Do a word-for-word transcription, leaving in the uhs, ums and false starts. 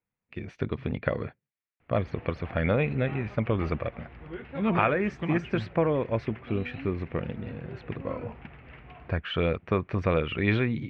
jakie z tego wynikały. Bardzo, bardzo fajne. No i, no i jest naprawdę zabawne. No dobra, ale jest, jest też sporo osób, którym się to zupełnie nie spodobało. Także to, to zależy. Jeżeli